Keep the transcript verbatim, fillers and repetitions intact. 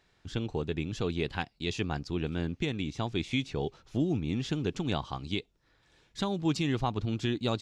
生活的零售业态，也是满足人们便利消费需求、服务民生的重要行业。商务部近日发布通知，要求